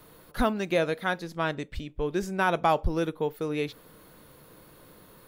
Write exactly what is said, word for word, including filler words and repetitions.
come together, conscious-minded people. This is not about political affiliation.